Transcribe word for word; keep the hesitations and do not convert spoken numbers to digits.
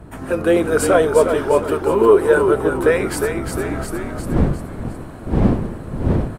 And they decide what they want to do. You have a good taste.